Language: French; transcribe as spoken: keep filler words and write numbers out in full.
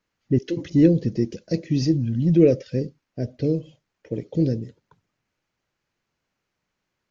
Les Templiers ont été accusés de l'idolâtrer, à tort pour les condamner.